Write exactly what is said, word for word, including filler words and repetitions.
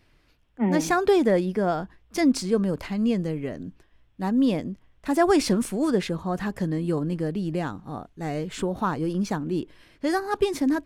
嗯、那相对的一个正直又没有贪念的人，难免他在为神服务的时候，他可能有那个力量、呃、来说话，有影响力。可是当他变成他